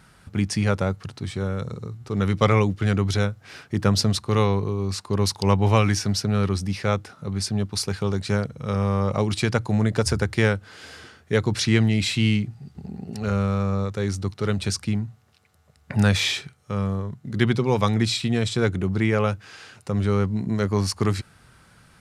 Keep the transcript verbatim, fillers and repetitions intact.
plicích a tak, protože to nevypadalo úplně dobře. I tam jsem skoro, skoro skolaboval, když jsem se měl rozdýchat, aby se mě poslechl, takže a určitě ta komunikace tak je jako příjemnější tady s doktorem českým, než kdyby to bylo v angličtině ještě tak dobrý, ale tam, že jako skoro